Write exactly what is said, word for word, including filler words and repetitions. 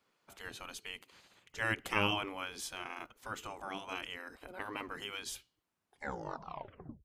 after, so to speak. Jared Cowan was uh, first overall that year, and I remember he was